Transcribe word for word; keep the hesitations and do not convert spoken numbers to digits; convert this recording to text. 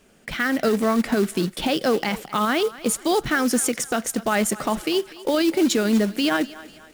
Can over on Ko-fi, K O F I. It's four pounds or six bucks to buy us a coffee, or you can join the V I P